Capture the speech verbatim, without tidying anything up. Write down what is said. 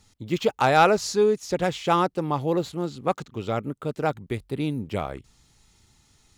یہِ چھِ عیالَس سۭتۍ سٮ۪ٹھاہ شانت ماحولَس منٛز وقت گُزارنہٕ خٲطرٕ اکھ بہترین جاے۔